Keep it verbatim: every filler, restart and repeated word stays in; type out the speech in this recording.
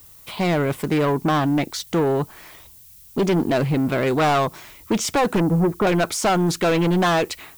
carer for the old man next door. We didn't know him very well. We'd spoken to his grown-up sons going in and out,